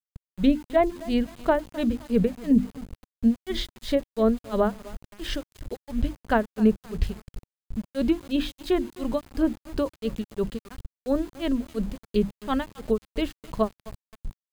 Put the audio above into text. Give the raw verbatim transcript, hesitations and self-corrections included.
বিজ্ঞান দীর্ঘকাল ধরে ভেবেছেন নিঃশ্বাসের গন্ধ পাওয়া অভ্যের কারণে কঠিন। যদিও নিঃশ্বাসের দুর্গন্ধযুক্ত অনেক লোকে অন্যের মধ্যে এটি শনাক্ত করতে সক্ষম।